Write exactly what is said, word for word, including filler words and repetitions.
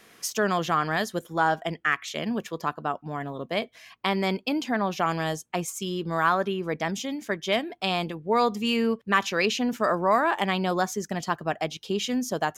external genres with love and action, which we'll talk about more in a little bit. And then internal genres, I see morality redemption for Jim and worldview maturation for Aurora. And I know Leslie's going to talk about education, so that's